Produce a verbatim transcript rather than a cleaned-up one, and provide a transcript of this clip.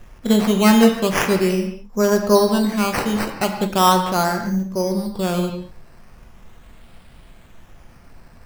It is a wonderful city where the golden houses of the gods are in the Golden Grove.